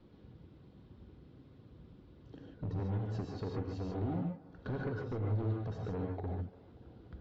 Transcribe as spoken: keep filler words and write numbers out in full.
двенадцать соток земли. Как располагают постройку?